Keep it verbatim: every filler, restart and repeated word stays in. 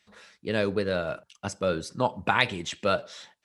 you know, with a, I suppose, not baggage, but